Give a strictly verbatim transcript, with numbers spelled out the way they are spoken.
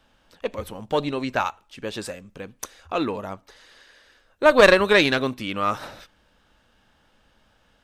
E poi insomma un po' di novità ci piace sempre. Allora, la guerra in Ucraina continua.